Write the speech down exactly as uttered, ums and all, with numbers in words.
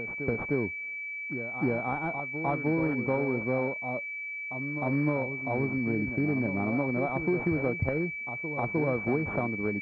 Still, still, yeah, I, yeah, I, I've already goal as well. I, I'm not, I'm not, I wasn't really feeling it, man. I'm not gonna lie. I thought she was okay. I thought her voice sounded really